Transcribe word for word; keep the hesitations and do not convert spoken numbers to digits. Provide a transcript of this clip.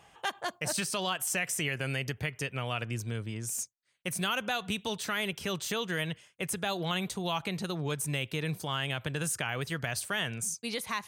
It's just a lot sexier than they depict it in a lot of these movies. It's not about people trying to kill children. It's about wanting to walk into the woods naked and flying up into the sky with your best friends. We just have